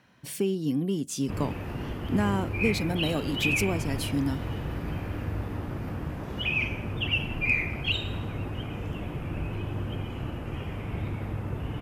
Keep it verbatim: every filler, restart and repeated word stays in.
非盈利机构，那为什么没有一直做下去呢？